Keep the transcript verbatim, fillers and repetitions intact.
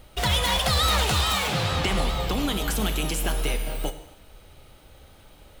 でもどんなにクソな現実だって